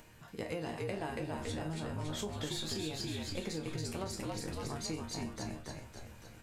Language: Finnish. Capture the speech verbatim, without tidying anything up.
ja elää, elää, elää, elää, elää suhteessa siihen, eikä se ole sitä lastenkirjoista, vaan siitä, siitä, että